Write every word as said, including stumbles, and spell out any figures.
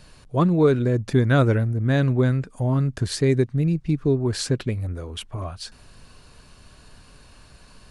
One word led to another, and the man went on to say that many people were settling in those parts.